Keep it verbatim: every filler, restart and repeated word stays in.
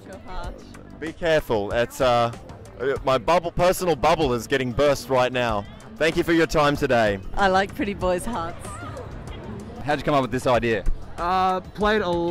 You're harsh. Be careful. It's uh, my bubble, personal bubble is getting burst right now. Thank you for your time today. I like pretty boys' hearts. How'd you come up with this idea? Uh, played a